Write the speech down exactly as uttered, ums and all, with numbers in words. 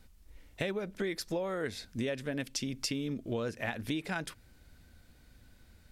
Hey Web three Explorers, the Edge of N F T team was at VeeCon